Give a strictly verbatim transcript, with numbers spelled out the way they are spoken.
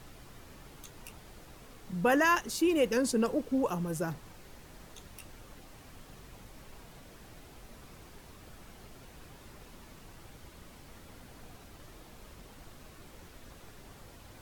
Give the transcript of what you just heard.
Bala shi ne ɗansu na uku a maza.